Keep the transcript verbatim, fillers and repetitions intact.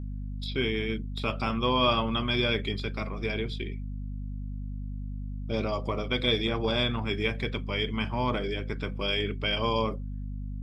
Sí, sacando a una media de quince carros diarios, sí. Pero acuérdate que hay días buenos, hay días que te puede ir mejor, hay días que te puede ir peor.